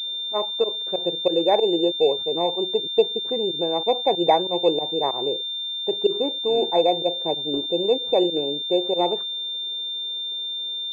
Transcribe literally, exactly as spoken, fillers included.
fatto, cioè per collegare le due cose, no? Il per- il perfezionismo è una sorta di danno collaterale, perché se tu Mm. hai l'A D H D, tendenzialmente sei una persona